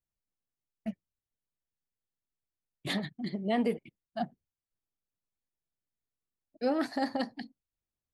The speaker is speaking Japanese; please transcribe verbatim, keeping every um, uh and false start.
なんでですか？うわ